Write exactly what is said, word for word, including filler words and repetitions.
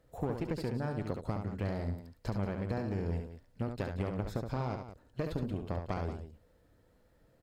ขวดที่เผชิญหน้าอยู่กับความรุนแรงทำอะไรไม่ได้เลยนอกจากยอมรับสภาพและทนอยู่ต่อไป